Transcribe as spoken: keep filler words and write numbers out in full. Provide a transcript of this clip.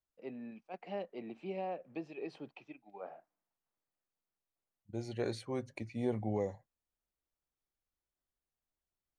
الفاكهة اللي فيها بذر اسود كتير جواها. بذر اسود كتير جواه.